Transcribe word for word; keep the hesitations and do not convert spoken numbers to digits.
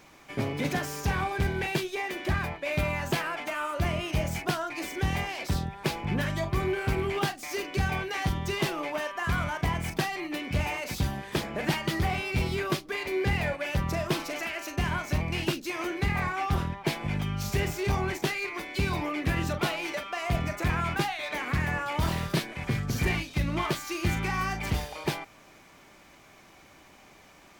It just sold a million copies of your latest funky smash. Now you're wondering what you gonna do with all of that spending cash. That lady you've been married to, she says she doesn't need you now. She says she only stayed with you because you played a big guitar anyhow. She's taking what she's got.